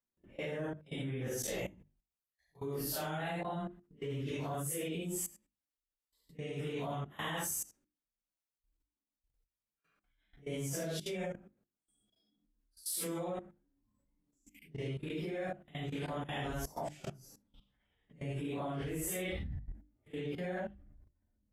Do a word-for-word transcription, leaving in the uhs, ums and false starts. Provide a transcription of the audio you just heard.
error in video stream. Go to start icon, then click on settings, then click on apps, then search here, scroll, then click here and click on advanced options, then click on reset, click here,